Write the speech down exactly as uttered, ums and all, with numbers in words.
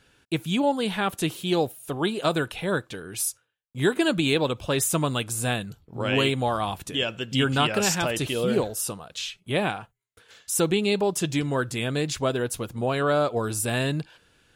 if you only have to heal three other characters, you're going to be able to play someone like Zen right. way more often. Yeah, the D P S you're not going to have to healer. heal so much. Yeah. So being able to do more damage, whether it's with Moira or Zen,